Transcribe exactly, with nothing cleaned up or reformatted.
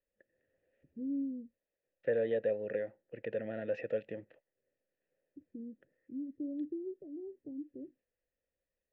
Mm, Pero ya te aburrió, porque tu hermana lo hacía todo el tiempo. sí. Y pero a mí sí me gusta bastante.